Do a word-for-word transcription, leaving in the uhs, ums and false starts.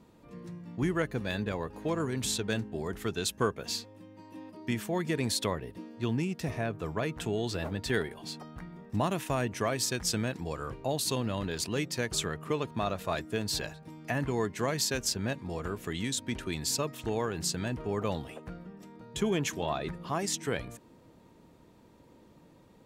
We recommend our quarter-inch cement board for this purpose. Before getting started, you'll need to have the right tools and materials. Modified dry set cement mortar, also known as latex or acrylic modified thin set, and or dry set cement mortar for use between subfloor and cement board only. two inch wide, high strength,